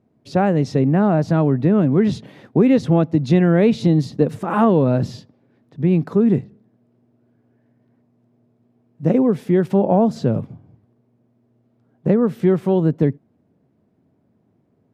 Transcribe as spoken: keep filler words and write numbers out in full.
side, they say, no, that's not what we're doing. We're just, we just want the generations that follow us to be included. They were fearful also. They were fearful that their